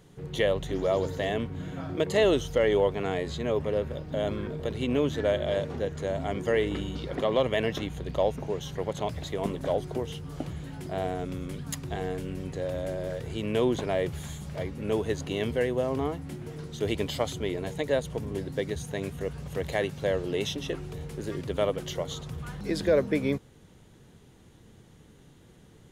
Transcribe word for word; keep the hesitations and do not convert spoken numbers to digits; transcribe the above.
gel too well with them. Mateo is very organised, you know, but um, but he knows that I uh, that uh, I'm very. I've got a lot of energy for the golf course, for what's actually on the golf course, um, and uh, he knows that I've I know his game very well now, so he can trust me. And I think that's probably the biggest thing for a, for a caddy-player relationship, is that we develop a trust. He's got a big impact.